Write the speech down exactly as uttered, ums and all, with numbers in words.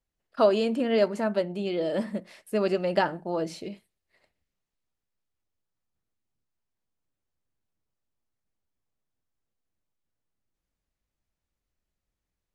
口音听着也不像本地人，所以我就没敢过去。